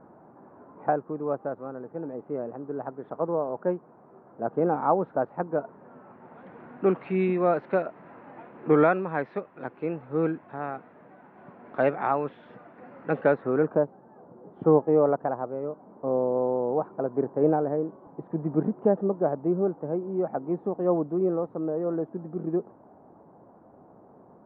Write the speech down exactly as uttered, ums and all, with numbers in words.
حال كود واساس وأنا اللي كنا معيسيها الحمد لله حق الشقة أوكي لكن عاوز كاس حق دولكي واسكا دولان ما هيسو لكن هول ها قيب عاوز نكاس هول الكاس سوقي ولا كلا هبايو wax kala dirtayna lahayn isku dibridkaas ma gaadhay hool tahay iyo xaqii suuqiyo wadooyin loo sameeyo la isku dibirido